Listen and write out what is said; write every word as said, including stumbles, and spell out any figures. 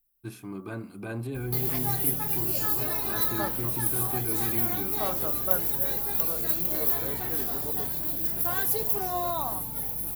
dışı mı? Ben bence önce bir ülke içi konuşalım. Ben de ülke Kankam. içi birkaç yer önereyim diyorum. Kankam ben e, sana e, şey vereceğim. Onu Sanşifro.